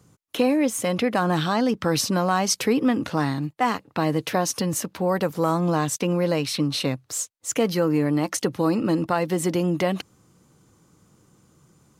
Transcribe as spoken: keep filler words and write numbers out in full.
Care is centered on a highly personalized treatment plan, backed by the trust and support of long-lasting relationships. Schedule your next appointment by visiting dental